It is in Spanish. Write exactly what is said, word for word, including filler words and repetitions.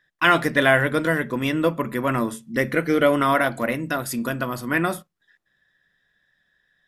Ah, no, que te la recontra recomiendo porque, bueno, de, creo que dura una hora cuarenta o cincuenta más o menos.